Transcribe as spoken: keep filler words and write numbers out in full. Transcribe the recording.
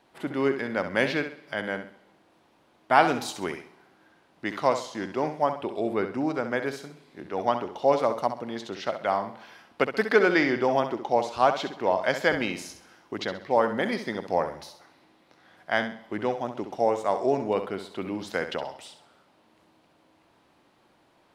to do it in a measured and a balanced way, because you don't want to overdo the medicine, you don't want to cause our companies to shut down, particularly you don't want to cause hardship to our S M Es, which employ many Singaporeans, and we don't want to cause our own workers to lose their jobs.